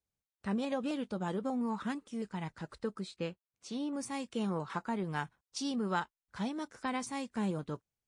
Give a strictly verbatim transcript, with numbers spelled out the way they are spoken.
ためロベルト・バルボンを阪急から獲得してチーム再建を図るが、チームは開幕から最下位を独